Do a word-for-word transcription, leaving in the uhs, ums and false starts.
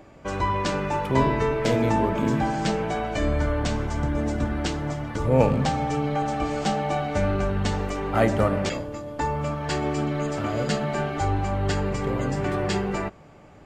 to anybody whom I don't know.